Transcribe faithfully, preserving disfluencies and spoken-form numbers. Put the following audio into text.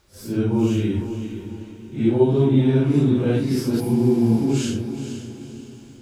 Сын Божий, его дом не вернул и пройти сквозь уши.